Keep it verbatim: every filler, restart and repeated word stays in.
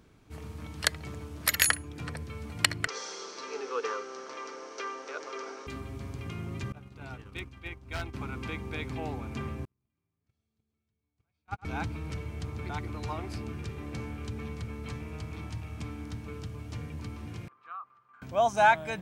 gonna go down. Yep. That uh, big, big gun put a big, big hole in it. Back, back of the lungs. Good job. Well, Zach, good.